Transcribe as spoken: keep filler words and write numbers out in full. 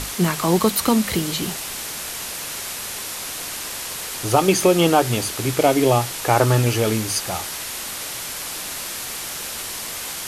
na Golgotskom kríži. Zamyslenie na dnes pripravila Karmen Želinská.